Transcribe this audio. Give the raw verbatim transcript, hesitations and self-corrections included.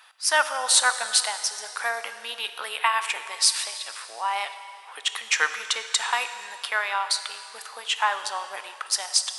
Several circumstances occurred immediately after this fit of Wyatt, which contributed to heighten the curiosity with which I was already possessed.